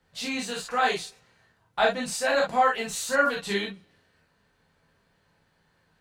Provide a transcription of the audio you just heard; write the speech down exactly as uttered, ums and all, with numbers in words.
Jesus Christ. I've been set apart in servitude